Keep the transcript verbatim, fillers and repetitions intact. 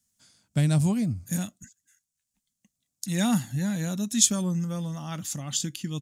bijna voorin. Ja, ja, ja, ja dat is wel een, wel een aardig vraagstukje wat